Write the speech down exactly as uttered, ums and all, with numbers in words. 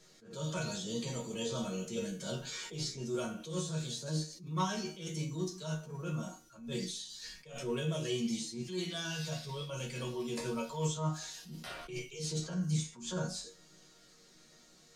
Tot per la gent que no coneix la malaltia mental és que durant tots aquests anys mai he tingut cap problema amb ells. Cap problema d'indisciplina, cap problema de que no vulguin fer una cosa. Ells estan disposats.